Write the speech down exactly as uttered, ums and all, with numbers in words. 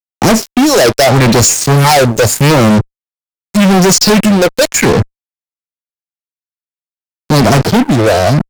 I feel like that would have just slowed the film, even just taking the picture. Like, I could be wrong,